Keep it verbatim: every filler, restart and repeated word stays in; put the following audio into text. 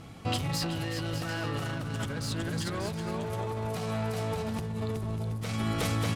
Keeps a little Bible on the dresser drawer.